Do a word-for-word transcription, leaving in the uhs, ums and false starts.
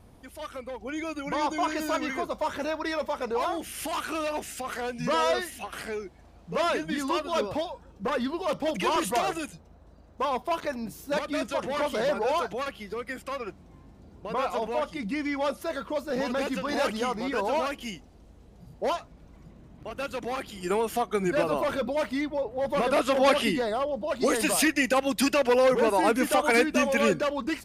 You fucking dog, what are you gonna do? What are you gonna do? Fucking Sam, you caused a fucking hit. What are you gonna fucking do? Oh, fucking, oh, fucking, bro. Fucking. Bro, you look like Paul. Bro, you look like Paul Blart, bro. Bro, I'll fucking snap you fucking across the head, right? Don't get started. Bro, I'll fucking give you one second across the head, make you bleed out the other ear, alright? What? My dad's a blocky, you don't fucking me, brother. That's a fucking blocky. What, what fucking? My dad's a blocky. What's the Sydney double two double O, brother? I'm your fucking head into it. Double dick.